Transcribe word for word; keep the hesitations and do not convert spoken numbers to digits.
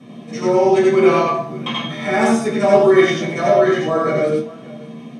Control liquid up, pass the calibration, the calibration work of it.